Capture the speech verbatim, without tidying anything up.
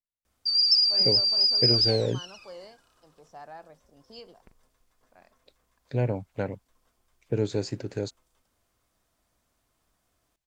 Por eso, Pero, por eso pero, o digo que el sea, humano puede empezar a restringirla. ¿Sabes? claro, claro. Pero, o sea, si tú te das